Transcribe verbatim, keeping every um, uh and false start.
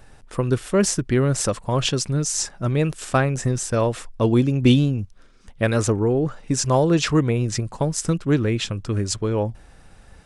From the first appearance of consciousness, a man finds himself a willing being, and as a rule, his knowledge remains in constant relation to his will.